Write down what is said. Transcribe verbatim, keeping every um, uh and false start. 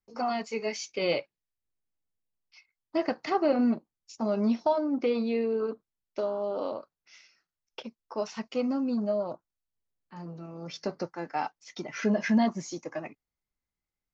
の味がして、なんか多分、その日本で言うと、結構酒飲みの、あの、人とかが好きな、船、船寿司とか、